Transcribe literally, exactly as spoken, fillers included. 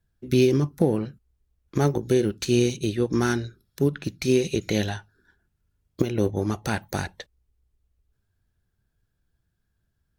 Pii mapol ma gubedo tye i yub man pud gitye i tela me lobo mapatpat.